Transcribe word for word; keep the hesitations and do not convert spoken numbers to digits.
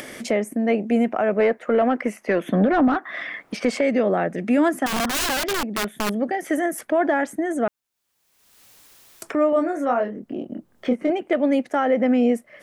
içerisinde binip arabaya turlamak istiyorsundur ama işte şey diyorlardır. Beyoncé nereye gidiyorsunuz? Bugün sizin spor dersiniz var. Provanız var. Kesinlikle bunu iptal edemeyiz.